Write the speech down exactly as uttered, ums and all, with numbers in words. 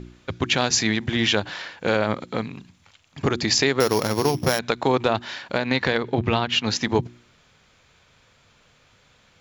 počasi bliža proti severu Evrope, tako da nekaj oblačnosti bo